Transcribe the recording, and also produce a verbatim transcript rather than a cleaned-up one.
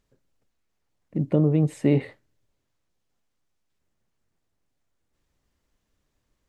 tentando vencer.